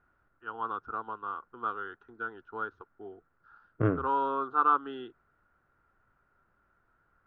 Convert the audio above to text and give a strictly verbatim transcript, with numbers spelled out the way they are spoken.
영화나 드라마나 음악을 굉장히 좋아했었고 음. 그런 사람이